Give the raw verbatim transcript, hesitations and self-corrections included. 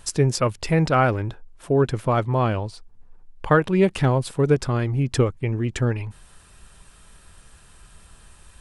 distance of Tent Island, four to five miles, partly accounts for the time he took in returning.